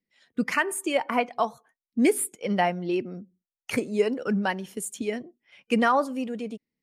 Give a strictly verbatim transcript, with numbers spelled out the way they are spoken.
Du kannst dir halt auch Mist in deinem Leben kreieren und manifestieren, genauso wie du dir die